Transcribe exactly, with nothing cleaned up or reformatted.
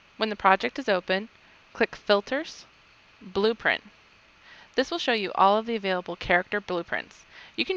When the project is open, click Filters, Blueprint. This will show you all of the available character blueprints. You can